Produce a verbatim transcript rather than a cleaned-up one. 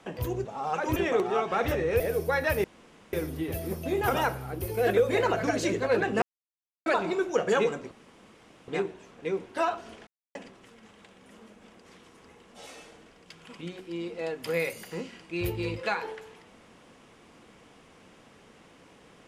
တူပါတူလေးတို့ကျွန်တော်ဘာဖြစ်လဲလို့ ကွိုင်းတက်နေလို့ကြီးတယ်မင်းနာမမင်းနာမတူရှိတယ်ခဏနာမင်းမပူတာဘယ်ရောက်ကုန်လဲမင်းနေက B A L B K A က